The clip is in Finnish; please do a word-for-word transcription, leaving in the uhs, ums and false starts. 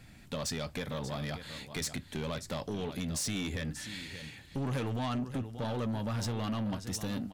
asiaa kerrallaan ja keskittyy ja laittaa all in siihen. Urheilu vaan tuppaa olemaan vähän sellainen ammattisten